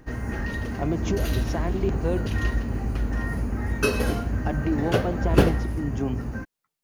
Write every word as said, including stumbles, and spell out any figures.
Amateur and Sandy Herd at the Open Championship in June.